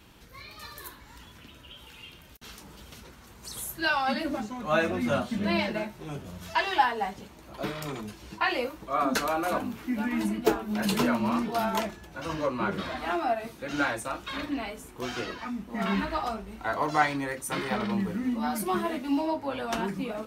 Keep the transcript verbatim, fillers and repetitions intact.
salaamaaleykum. waaleykum salaam. na ngeen def. Aliou laa laajte. Aliou. waaw ça va naka am. maa ngi si jàmm ah. waaw. naka ngoon maa ngi. jàmm rek. def naa sax. def naa si. kóol tey. waaw naka or bi. ay or baa ngi nii rek sant yàlla ba mu bëri. waaw suma xarit bi moo ma boole woon ak yow.